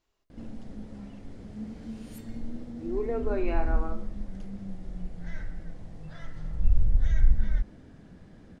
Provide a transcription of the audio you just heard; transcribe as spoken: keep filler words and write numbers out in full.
Юля Боярова.